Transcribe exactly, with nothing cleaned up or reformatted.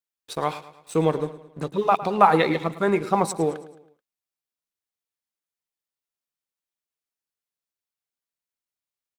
بصراحة سومر ده ده طلع طلع يا يا حرفيا يجي خمس كور.